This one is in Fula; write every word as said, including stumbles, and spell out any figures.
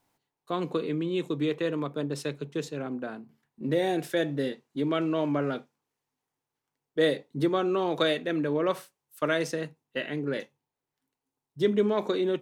kanko e miñi ko biyeteɗo Mapenda Seck Cosi Ramdan nden fedde yimanno mbalak ɓe jimanno ko e ɗemde wolof français e anglais jimdi mo ko ino